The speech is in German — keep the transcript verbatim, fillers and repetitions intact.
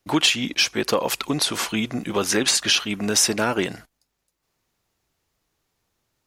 Gucci später oft unzufrieden über selbstgeschriebene Szenarien.